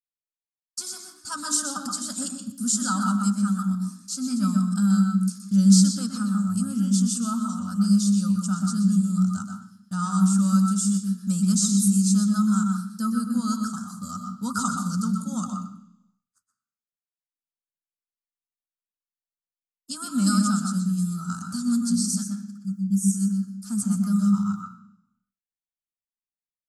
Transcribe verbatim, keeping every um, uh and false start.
就是他们说，就是哎，不是老板背叛了我，是那种嗯、呃、人事背叛了我，因为人事说好了那个是有转正名额的，然后说就是每个实习生的话都会过个考核，我考核都过了，因为没有转正名额，他们只是想公司看起来更好啊。